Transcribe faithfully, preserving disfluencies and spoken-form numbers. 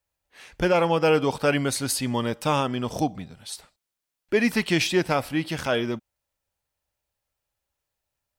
پدر و مادر دختری مثل سیمونتا هم اینو خوب میدونستن. بلیت کشتی تفریحی که خریده